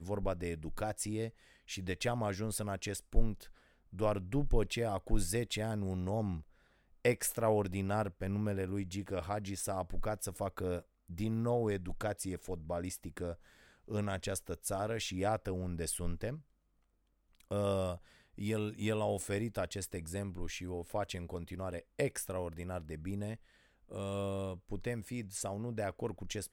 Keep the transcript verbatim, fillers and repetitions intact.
vorba de educație și de ce am ajuns în acest punct doar după ce acum zece ani un om extraordinar pe numele lui Gică Hagi s-a apucat să facă din nou educație fotbalistică în această țară și iată unde suntem. Uh, el, el a oferit acest exemplu și o face în continuare extraordinar de bine. Uh, putem fi sau nu de acord cu ce